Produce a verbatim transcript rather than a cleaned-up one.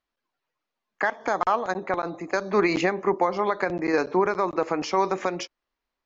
Carta aval en què l'entitat d'origen proposa la candidatura del defensor o defensora.